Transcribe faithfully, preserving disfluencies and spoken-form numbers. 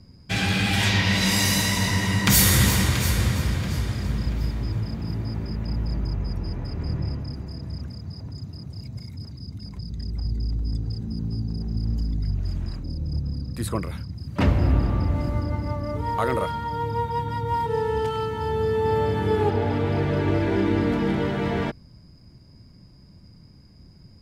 తీసుకోండిరా. ఆగండిరా.